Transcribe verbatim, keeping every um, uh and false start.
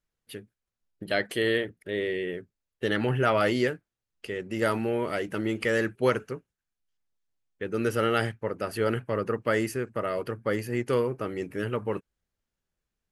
ya ya que eh, tenemos la bahía, que digamos, ahí también queda el puerto, que es donde salen las exportaciones para otros países, para otros países y todo. También tienes la oportunidad